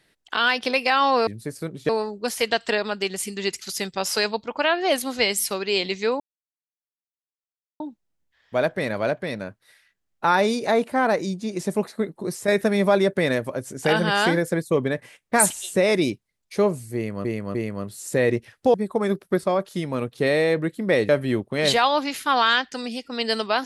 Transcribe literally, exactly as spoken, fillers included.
Ai, que legal. Eu, Não sei se você já... eu gostei da trama dele, assim, do jeito que você me passou. Eu vou procurar mesmo ver sobre ele, viu? Vale a pena, vale a pena. Aí, aí, cara, e de- você falou que cu- cu- série também valia a pena. va- Série também que você Aham. queria saber sobre, né? Cara, Sim. série. Deixa eu ver, mano. Ver, mano, ver, mano. Série. Pô, eu recomendo pro pessoal aqui, mano, que é Breaking Bad. Já viu? Conhece? Já ouvi falar, tô me recomendando